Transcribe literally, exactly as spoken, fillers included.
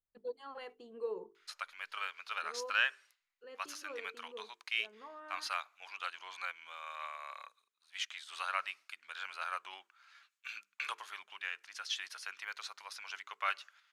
Sebutnya Lettingo. Sú také metrové, metrové rastre, dvadsať centimetrov do hĺbky. Tam sa môžu dať rôzne uh, zvyšky zo zahrady, keď meržeme zahradu. Do profilu kľudia je tridsať štyridsať centimetrov sa to vlastne môže vykopať.